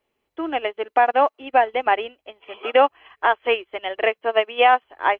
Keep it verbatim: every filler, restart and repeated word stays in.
túneles del Pardo y Valdemarín en sentido A seis. En el resto de vías a